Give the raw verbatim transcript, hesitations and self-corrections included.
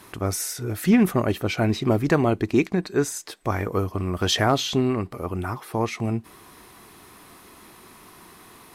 Was vielen von euch wahrscheinlich immer wieder mal begegnet ist bei euren Recherchen und bei euren Nachforschungen,